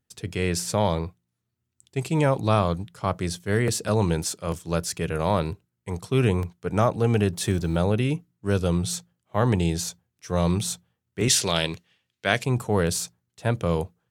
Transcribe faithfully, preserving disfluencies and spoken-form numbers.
to Gay's song, Thinking Out Loud copies various elements of Let's Get It On, including, but not limited to, the melody, rhythms, harmonies, drums, bass line, backing chorus, tempo,